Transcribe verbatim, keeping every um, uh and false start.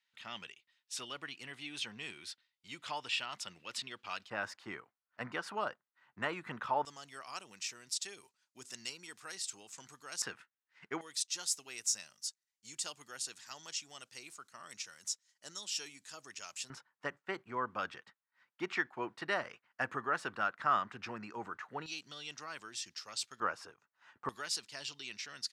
Comedy, celebrity interviews, or news, you call the shots on what's in your podcast queue. And guess what? Now you can call them on your auto insurance too with the Name Your Price tool from Progressive. It works just the way it sounds. You tell Progressive how much you want to pay for car insurance, and they'll show you coverage options that fit your budget. Get your quote today at Progressive dot com to join the over twenty-eight million drivers who trust Progressive. Progressive Casualty Insurance